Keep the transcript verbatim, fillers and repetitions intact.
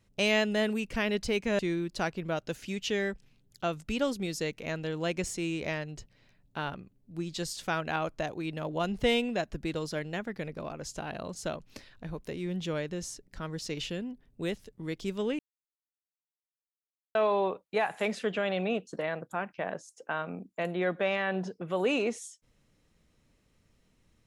And then we kind of take a to talking about the future of Beatles music and their legacy. And um, we just found out that we know one thing, that the Beatles are never going to go out of style. So I hope that you enjoy this conversation with Ricky Vallee. So yeah, thanks for joining me today on the podcast. Um, and your band Valise